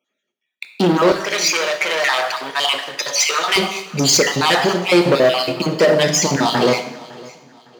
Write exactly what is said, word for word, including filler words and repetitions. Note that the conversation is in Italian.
Inoltre si era creata una reputazione di selvaggio playboy internazionale.